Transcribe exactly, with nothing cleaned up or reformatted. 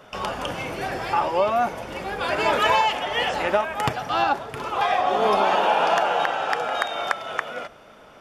好啊！接到。